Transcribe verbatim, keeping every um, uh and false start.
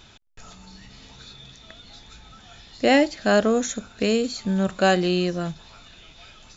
пять хороших песен нургалиева